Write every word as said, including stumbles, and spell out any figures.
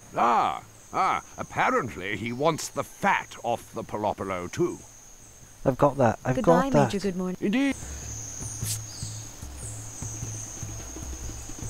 Ah, ah, apparently he wants the fat off the Palopolo too. I've got that, I've Goodbye, got that. Major, good morning. Indeed.